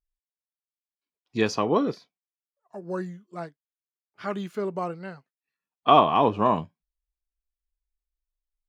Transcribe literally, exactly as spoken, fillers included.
Yes, I was. Or were you like, how do you feel about it now? Oh, I was wrong.